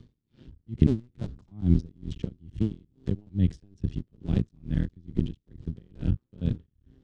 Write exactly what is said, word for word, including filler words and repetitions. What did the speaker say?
You can make up climbs that use chuggy feet. They won't make sense if you put lights on there because you can just break the beta. But